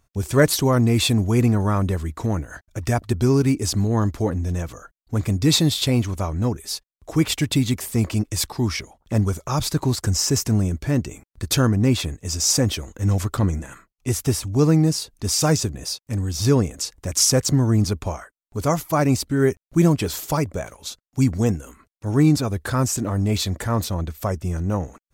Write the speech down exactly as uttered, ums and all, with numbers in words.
With threats to our nation waiting around every corner, adaptability is more important than ever. When conditions change without notice, quick strategic thinking is crucial. And with obstacles consistently impending, determination is essential in overcoming them. It's this willingness, decisiveness, and resilience that sets Marines apart. With our fighting spirit, we don't just fight battles, we win them. Marines are the constant our nation counts on to fight the unknown.